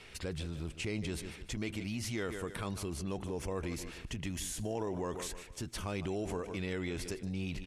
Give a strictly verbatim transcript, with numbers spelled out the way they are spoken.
Legislative changes to make it easier for councils and local authorities to do smaller works to tide over in areas that need